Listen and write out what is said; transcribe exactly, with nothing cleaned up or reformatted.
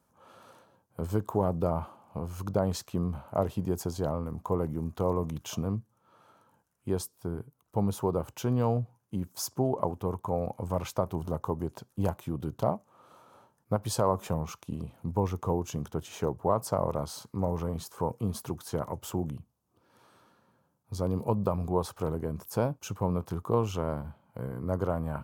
wykłada w Gdańskim Archidiecezjalnym Kolegium Teologicznym. Jest pomysłodawczynią i współautorką warsztatów dla kobiet Jak Judyta. Napisała książki Boży Coaching to Ci się opłaca oraz Małżeństwo Instrukcja obsługi. Zanim oddam głos prelegentce, przypomnę tylko, że nagrania